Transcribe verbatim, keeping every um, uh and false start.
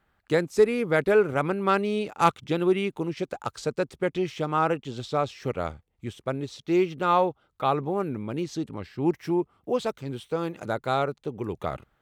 کینٛژری ویٖٹل رمن مانی اکھ جنوری کنۄہ شیتھ تہٕ اکستتھ پیٹھ شے مارچ زٕساس شُراہ، یُس پننِس سٹیج ناو کالبھون منی سۭتۍ مشہوٗر چھُ، اوس اکھ ہندوستٲنی اداکار تہٕ گلوکار۔